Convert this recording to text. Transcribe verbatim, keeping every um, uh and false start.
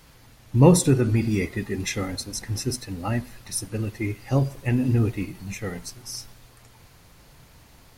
Most of the mediated insurances consist in life, disability, health and annuity insurances.